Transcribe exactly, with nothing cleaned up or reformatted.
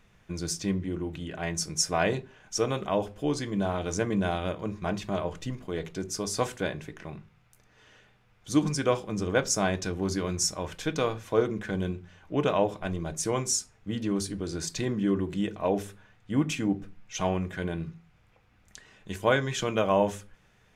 in Systembiologie eins und zwei, sondern auch Proseminare, Seminare und manchmal auch Teamprojekte zur Softwareentwicklung. Besuchen Sie doch unsere Webseite, wo Sie uns auf Twitter folgen können oder auch Animationsvideos über Systembiologie auf YouTube schauen können. Ich freue mich schon darauf.